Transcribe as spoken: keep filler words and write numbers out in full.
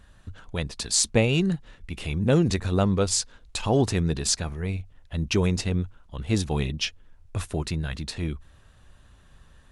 went to Spain, became known to Columbus, told him the discovery, and joined him on his voyage of fourteen ninety-two.